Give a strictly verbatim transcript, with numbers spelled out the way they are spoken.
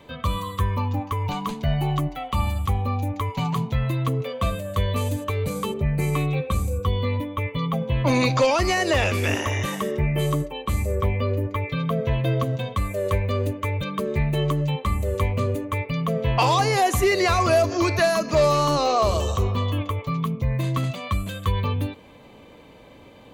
nke onye na-eme onye si na ya wee bute ego